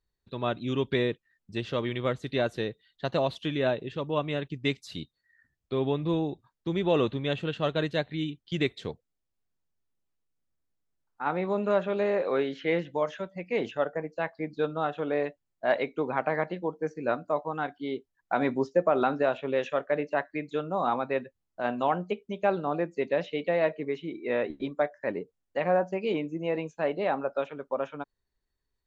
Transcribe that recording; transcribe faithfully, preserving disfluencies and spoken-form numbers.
তোমার ইউরোপের যেসব ইউনিভার্সিটি আছে, সাথে অস্ট্রেলিয়া, এসবও আমি আর কি দেখছি। তো বন্ধু, তুমি বলো, তুমি আসলে সরকারি চাকরি কি দেখছো? আমি বন্ধু আসলে ওই শেষ বর্ষ থেকেই সরকারি চাকরির জন্য আসলে আহ, একটু ঘাটাঘাটি করতেছিলাম। তখন আর কি আমি বুঝতে পারলাম যে আসলে সরকারি চাকরির জন্য আমাদের নন টেকনিক্যাল নলেজ যেটা, সেইটাই আর কি বেশি ইম্প্যাক্ট ফেলে। দেখা যাচ্ছে কি ইঞ্জিনিয়ারিং সাইডে আমরা তো আসলে পড়াশোনা